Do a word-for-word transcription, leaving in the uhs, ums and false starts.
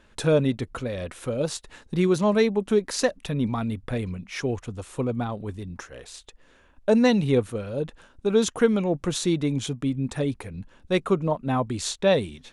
Turney declared first that he was not able to accept any money payment short of the full amount with interest, and then he averred that as criminal proceedings had been taken, they could not now be stayed,